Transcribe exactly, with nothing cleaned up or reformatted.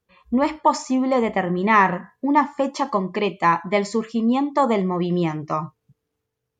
no es posible determinar una fecha concreta del surgimiento del movimiento.